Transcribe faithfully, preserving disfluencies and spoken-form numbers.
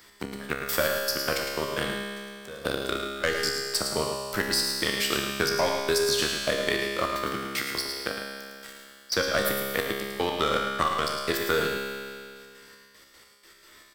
and it affects symmetrical and the, the price is accessible pretty substantially because all of this is just based off of symmetrical data. So I think I think people the promise if the